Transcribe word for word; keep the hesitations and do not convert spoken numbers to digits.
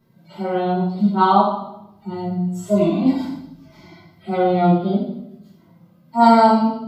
karaoke and sing karaoke. Um,